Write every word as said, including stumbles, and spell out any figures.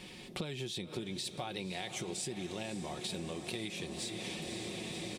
Pleasures including spotting actual city landmarks and locations.